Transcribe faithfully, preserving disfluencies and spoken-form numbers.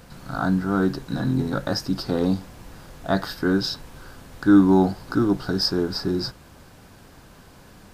Android, and then you go S D K, extras, Google, Google Play services,